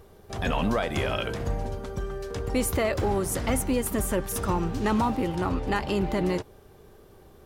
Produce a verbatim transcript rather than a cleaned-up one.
and on radio. Vi ste uz S B S na srpskom, na mobilnom, na internetu.